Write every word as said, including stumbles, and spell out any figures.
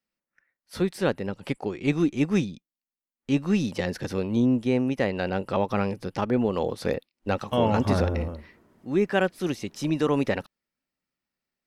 そいつらってなんか結構えぐい、えぐい、えぐいじゃないですか。その人間みたいななんかわからんけど、食べ物をそれ、なんかこう、なんていうんですかね。上から吊るして血みどろみたいな。